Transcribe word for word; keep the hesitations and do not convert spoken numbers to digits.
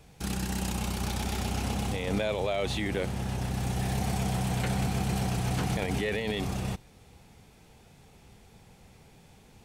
And that allows you to kind of get in and